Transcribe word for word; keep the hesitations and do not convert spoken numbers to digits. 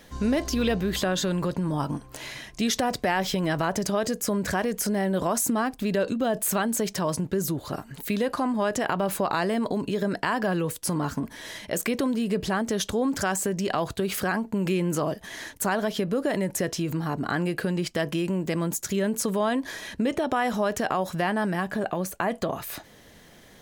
Mit Julia Büchler, schönen guten Morgen. Die Stadt Berching erwartet heute zum traditionellen Rossmarkt wieder über zwanzigtausend Besucher. Viele kommen heute aber vor allem, um ihrem Ärger Luft zu machen. Es geht um die geplante Stromtrasse, die auch durch Franken gehen soll. Zahlreiche Bürgerinitiativen haben angekündigt, dagegen demonstrieren zu wollen. Mit dabei heute auch Werner Merkel aus Altdorf.